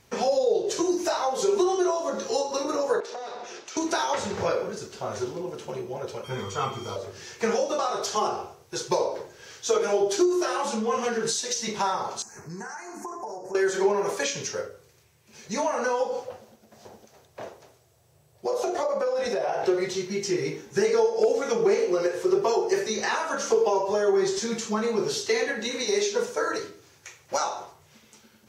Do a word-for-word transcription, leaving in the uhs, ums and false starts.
Whole two thousand, a little bit over, a little bit over a ton. two thousand, what is a ton? Is it a little over twenty-one or twenty? Anyway, around two thousand. Can hold about a ton, this boat. So it can hold two thousand one hundred sixty pounds. Nine football players are going on a fishing trip. You want to know what's the probability that, W T P T, they go over the weight limit for the boat if the average football player weighs two twenty with a standard deviation of thirty? Well,